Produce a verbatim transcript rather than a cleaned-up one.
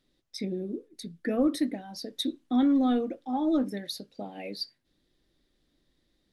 to, to go to Gaza, to unload all of their supplies